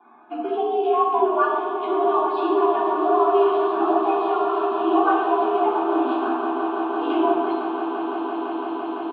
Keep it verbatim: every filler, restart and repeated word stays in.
直前に出会ったのはちょうど新型コロナウイルス感染症が広がり始めた頃でした。入れ物がした。